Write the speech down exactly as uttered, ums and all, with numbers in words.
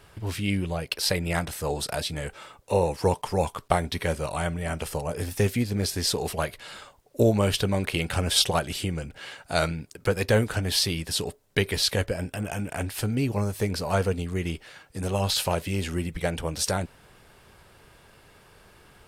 people view, like, say, Neanderthals as, you know, oh, rock, rock, bang together, I am Neanderthal. Like, they view them as this sort of, like, almost a monkey and kind of slightly human, um, but they don't kind of see the sort of bigger scope. And, and, and, and for me, one of the things that I've only really, in the last five years, really began to understand